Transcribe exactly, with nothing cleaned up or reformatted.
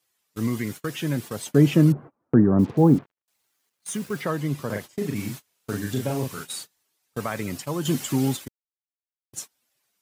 removing friction and frustration for your employees, supercharging productivity for your developers, providing intelligent tools for